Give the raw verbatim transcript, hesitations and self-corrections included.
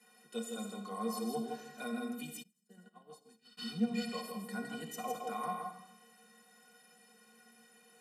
Das ist sogar so. Ähm, wie sieht es denn aus mit Schmierstoffen? Kann die Hitze auch da